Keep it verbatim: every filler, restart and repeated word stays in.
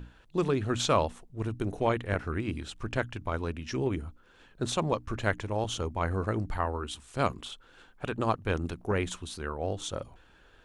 Lily herself would have been quite at her ease, protected by Lady Julia, and somewhat protected also by her own powers of fence, had it not been that Grace was there also.